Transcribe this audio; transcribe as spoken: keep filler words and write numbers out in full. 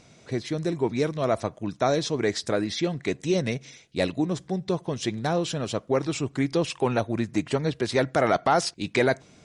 objeción del gobierno a las facultades sobre extradición que tiene y algunos puntos consignados en los acuerdos suscritos con la Jurisdicción Especial para la Paz y que la